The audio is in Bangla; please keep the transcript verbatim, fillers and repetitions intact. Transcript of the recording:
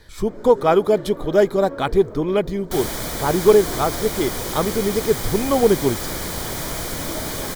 সূক্ষ্ম কারুকার্য খোদাই করা কাঠের দোলনাটির উপর কারিগরের কাজ দেখে আমি তো নিজেকে ধন্য মনে করেছি।